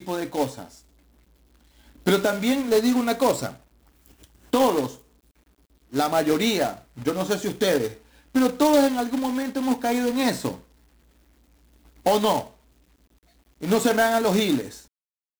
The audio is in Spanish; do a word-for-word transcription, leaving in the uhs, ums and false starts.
tipo de cosas. Pero también le digo una cosa, todos, la mayoría, yo no sé si ustedes, pero todos en algún momento hemos caído en eso, ¿o no? Y no se me hagan los giles.